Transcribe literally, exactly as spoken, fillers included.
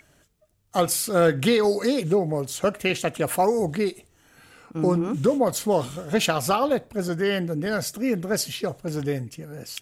als äh, G O E damals, heute heißt das ja V O G. Mhm. Und damals war Richard Sarlet Präsident und der ist dreiunddreißig Jahre Präsident gewesen.